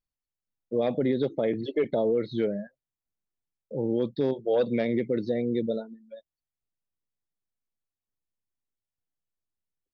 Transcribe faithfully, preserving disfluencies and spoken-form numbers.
तो वहाँ पर ये जो फाइव जी के टावर्स जो हैं वो तो बहुत महंगे पड़ जाएंगे बनाने में।